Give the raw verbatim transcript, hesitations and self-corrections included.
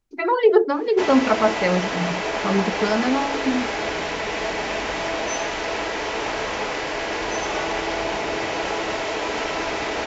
Eu não ligo, não ligo tanto pra pastel assim. Caldo de cana, eu não.